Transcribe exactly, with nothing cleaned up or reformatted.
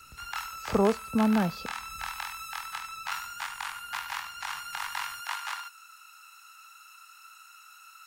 Фрост-монахи.